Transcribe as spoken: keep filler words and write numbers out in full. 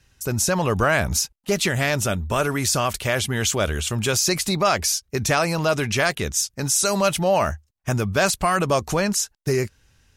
than similar brands. Get your hands on buttery soft cashmere sweaters from just sixty bucks, Italian leather jackets, and so much more. And the best part about Quince, they